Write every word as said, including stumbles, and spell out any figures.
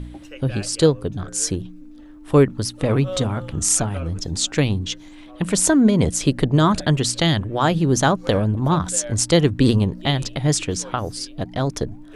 though he still could not see, for it was very dark and silent and strange, and for some minutes he could not understand why he was out there on the moss instead of being in Aunt Hester's house at Elton.